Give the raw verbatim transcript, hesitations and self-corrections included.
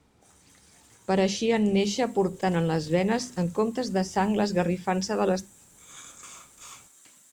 Pareixien néixer portant en les venes, en comptes de sang, l'esgarrifança de les...